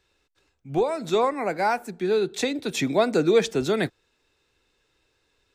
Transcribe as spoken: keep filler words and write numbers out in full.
Buongiorno ragazzi, episodio centocinquantadue, stagione